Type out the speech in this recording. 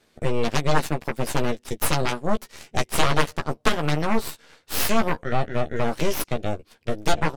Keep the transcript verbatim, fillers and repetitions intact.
une régulation professionnelle qui tient la route et qui alerte en permanence sur le, le, le risque de, de débordement